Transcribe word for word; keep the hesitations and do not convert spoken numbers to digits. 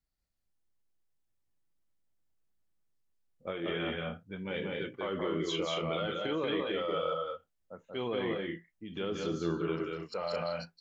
Oh yeah, oh, yeah. They might, they, they probably go with Sean, but I feel like, uh, I feel like he does deserve it time.